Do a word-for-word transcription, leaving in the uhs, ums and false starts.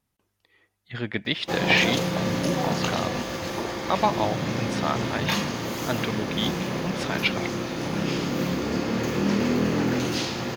Ihre Gedichte erschienen in Buchausgaben, aber auch in zahlreichen Anthologien und Zeitschriften.